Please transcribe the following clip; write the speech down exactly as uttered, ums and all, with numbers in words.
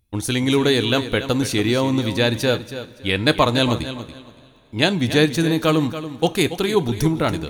കൗൺസിലിങ്ങിലൂടെ എല്ലാം പെട്ടെന്ന് ശരിയാവുമെന്ന് വിചാരിച്ച എന്നെ പറഞ്ഞാൽ മതി. ഞാൻ വിചാരിച്ചതിനേക്കാളും ഒക്കെ എത്രയോ ബുദ്ധിമുട്ടാണിത്.